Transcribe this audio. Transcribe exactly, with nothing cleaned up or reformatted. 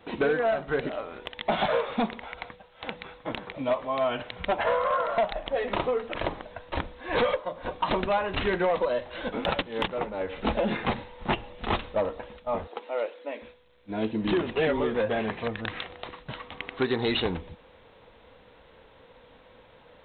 There's epic. Not mine. I'm glad it's your doorway. Here, got a knife. Robert. Oh, alright, thanks. Now you can be Dude, there, move it. Freaking Haitian.